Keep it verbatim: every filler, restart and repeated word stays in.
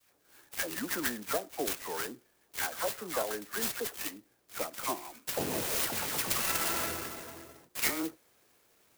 And you can read that full story at Hudson Valley three sixty dot com.